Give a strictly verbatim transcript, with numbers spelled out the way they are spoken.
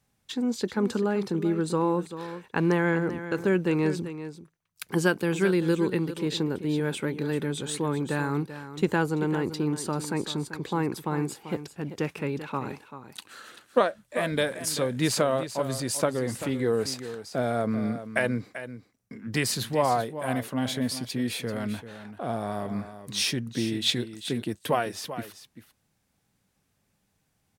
to come to light and be resolved. And there, the third thing is, is that there's really little indication that the U S regulators are slowing down. two thousand nineteen saw sanctions compliance fines hit a decade high. Right, and uh, so these are obviously staggering figures, um, and this is why any financial institution um, should be should think it twice before